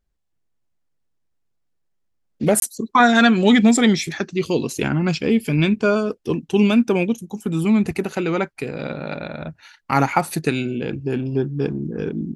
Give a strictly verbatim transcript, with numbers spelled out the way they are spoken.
بس بصراحة أنا من وجهة نظري مش في الحتة دي خالص. يعني أنا شايف إن أنت طول طول ما أنت موجود في الكومفورت زون، أنت كده خلي بالك آه، على حافة ال ال ال ال